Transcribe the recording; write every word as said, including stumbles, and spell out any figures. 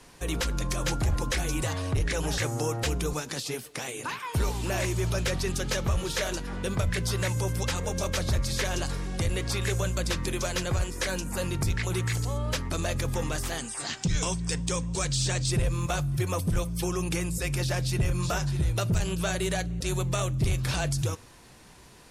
Ripotaka upepo kaida etamusha board moto waka chef kaira flop na ibe banga chenso chaba mushala bemba pechina mpofu abo papa shatishala kene chile one but three one one sansa ni tik muri pa microphone basansa off the top watch shachiremba pima flop full ngense ke shachiremba bapan vari rat we about take hard dog